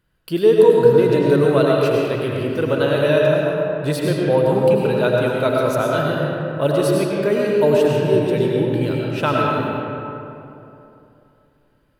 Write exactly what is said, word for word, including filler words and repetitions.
किले को घने जंगलों वाले क्षेत्र के भीतर बनाया गया था, जिसमें पौधों की प्रजातियों का खजाना है और जिसमें कई औषधीय जड़ी बूटियां शामिल हैं।